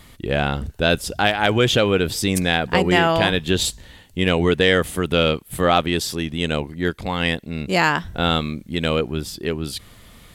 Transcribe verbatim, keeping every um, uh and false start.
Yeah, that's. I, I wish I would have seen that, but I we kind of just, you know, we're there for the for obviously, you know, your client and yeah. Um, you know, it was it was